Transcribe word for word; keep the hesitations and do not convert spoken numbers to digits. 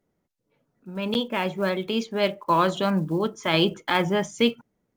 Many casualties were caused on both sides as a sick